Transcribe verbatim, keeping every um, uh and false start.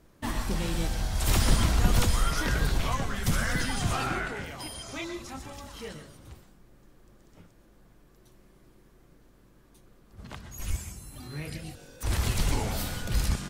Activated. Quintuple kill. Ready.